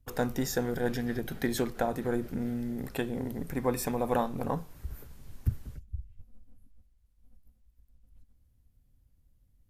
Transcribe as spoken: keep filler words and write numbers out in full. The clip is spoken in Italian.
importantissimo per raggiungere tutti i risultati per i, mh, che- per i quali stiamo lavorando, no?